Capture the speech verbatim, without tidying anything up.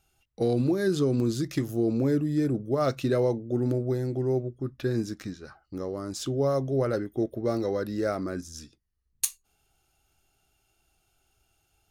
Omwezi omuzikivu omweruyeru gwakira waggulu mu bwengula obukutte enzikiza nga wansi waagwo walabika okuba nga waliyo amazzi.